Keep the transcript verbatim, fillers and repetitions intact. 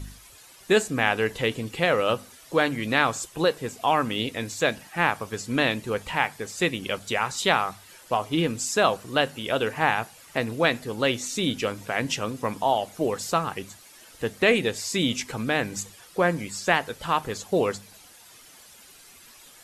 This matter taken care of, Guan Yu now split his army and sent half of his men to attack the city of Jiaxia, while he himself led the other half and went to lay siege on Fancheng from all four sides. The day the siege commenced, Guan Yu sat atop his horse